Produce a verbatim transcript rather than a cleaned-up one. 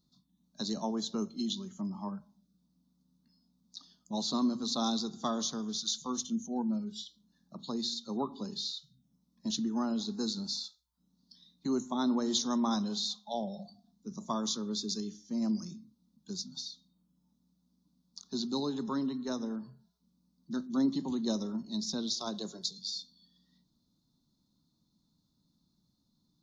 as he always spoke easily from the heart. While some emphasize that the fire service is first and foremost a place, a workplace, and should be run as a business, he would find ways to remind us all that the fire service is a family business. His ability to bring together, bring people together and set aside differences